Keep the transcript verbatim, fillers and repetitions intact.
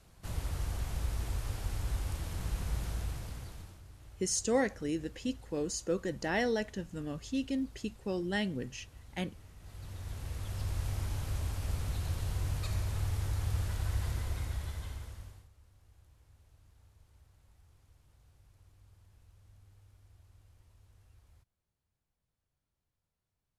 Historically, the Pequot spoke a dialect of the Mohegan Pequot language, and